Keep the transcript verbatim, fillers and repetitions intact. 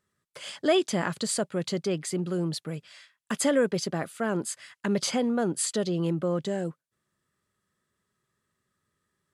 Later, after supper at her digs in Bloomsbury, I tell her a bit about France and my ten months studying in Bordeaux.